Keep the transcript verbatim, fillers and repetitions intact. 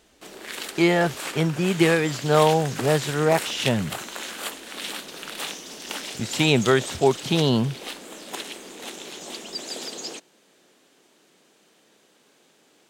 if indeed there is no resurrection. You see in verse fourteen,